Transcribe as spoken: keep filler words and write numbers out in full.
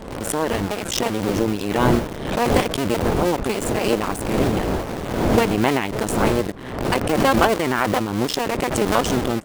انتصارا لإفشال هجوم إيران وتأكيد تفوق إسرائيل عسكريا. ولمنع التصعيد أكد بايدن عدم مشاركة واشنطن